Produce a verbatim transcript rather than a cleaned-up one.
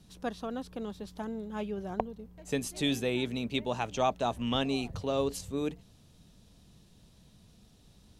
Personas que nos están ayudando. Since Tuesday evening, people have dropped off money, clothes, food.